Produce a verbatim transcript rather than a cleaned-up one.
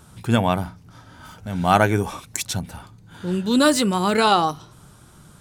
그냥 와라. 말하기도 귀찮다. 흥분하지 마라.